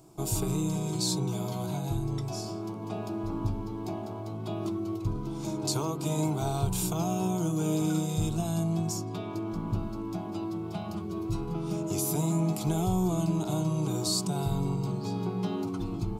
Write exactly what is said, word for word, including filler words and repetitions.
My face in your hands, talking about faraway lands. You think no one understands.